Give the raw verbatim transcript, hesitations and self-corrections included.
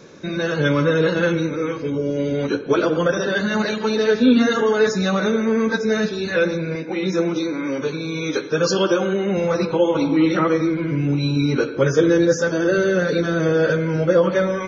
وما لها من فروج والأرض مددناها وألقينا فيها رواسي وأنبتنا فيها من كل زوج بهيج تبصرة وذكرى لكل عبد منيب ونزلنا من السماء ماء مباركا